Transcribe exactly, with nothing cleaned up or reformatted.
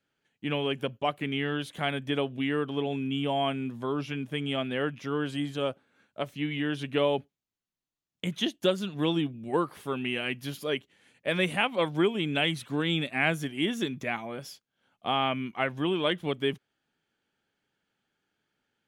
You know, like the Buccaneers kind of did a weird little neon version thingy on their jerseys a, a few years ago. It just doesn't really work for me. I just like, and they have a really nice green as it is in Dallas. Um, I really liked what they've